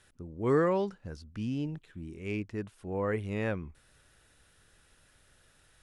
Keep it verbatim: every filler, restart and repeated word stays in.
The world has been created for him.